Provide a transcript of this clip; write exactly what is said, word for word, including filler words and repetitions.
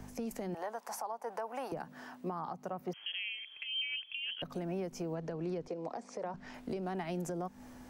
للاتصالات الدولية مع أطراف الإقليمية والدولية المؤثرة لمنع انزلاق